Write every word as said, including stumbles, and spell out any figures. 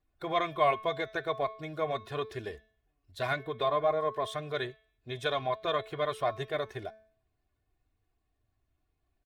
ଅକ୍ବରଙ୍କ ଅଳ୍ପ କେତେକ ପତ୍ନୀଙ୍କ ମଧ୍ୟରୁ ଥିଲେ ଯାହାଙ୍କୁ ଦରବାରର ପ୍ରସଙ୍ଗରେ ନିଜର ମତ ରଖିବାର ସ୍ୱାଧିକାର ଥିଲା।